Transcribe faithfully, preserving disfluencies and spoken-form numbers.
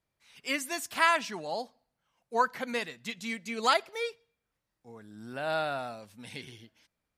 Is this casual or committed? Do, do, you, do you like me or love me?